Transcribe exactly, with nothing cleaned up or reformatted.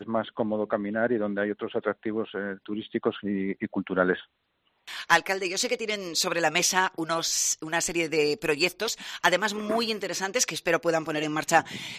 es más cómodo caminar y donde hay otros atractivos eh, turísticos y, y culturales. Alcalde, yo sé que tienen sobre la mesa unos, una serie de proyectos, además muy interesantes, que espero puedan poner en marcha